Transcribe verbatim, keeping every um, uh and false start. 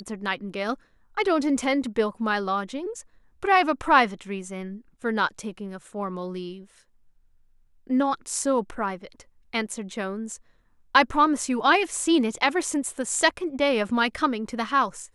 answered Nightingale. "I don't intend to bilk my lodgings, but I have a private reason for not taking a formal leave." "Not so private," answered Jones. "I promise you I have seen it ever since the second day of my coming to the house.